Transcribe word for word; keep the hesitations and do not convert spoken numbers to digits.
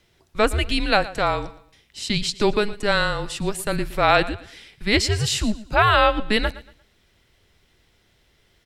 ואז מגיעים לאתר שאשתו בנתה או שהוא עשה לבד, ויש איזשהו פער בין